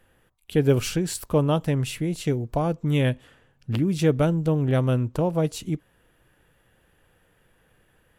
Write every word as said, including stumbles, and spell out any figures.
Kiedy wszystko na tym świecie upadnie, ludzie będą lamentować i